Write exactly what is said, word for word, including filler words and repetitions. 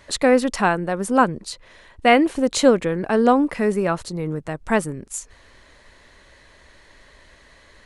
Shko's return, there was lunch. Then, for the children, a long, cosy afternoon with their presents.